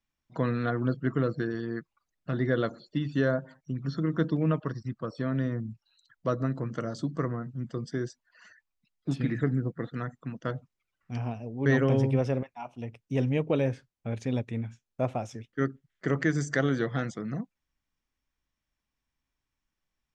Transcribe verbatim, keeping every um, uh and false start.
con algunas películas de la Liga de la Justicia, incluso creo que tuvo una participación en Batman contra Superman, entonces utilizó Sí. el mismo personaje como tal. Ajá. Bueno, pensé que Pero iba a ser Ben Affleck. ¿Y el mío cuál es? A ver si latinas. Está fácil. creo, creo que es Scarlett Johansson, ¿no?